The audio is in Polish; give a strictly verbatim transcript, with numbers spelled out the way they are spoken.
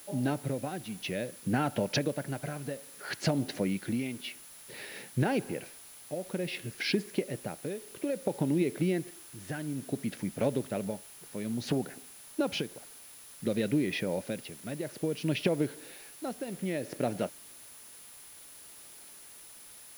naprowadzi cię na to, czego tak naprawdę chcą twoi klienci. Najpierw określ wszystkie etapy, które pokonuje klient, zanim kupi twój produkt albo twoją usługę. Na przykład dowiaduje się o ofercie w mediach społecznościowych, następnie sprawdza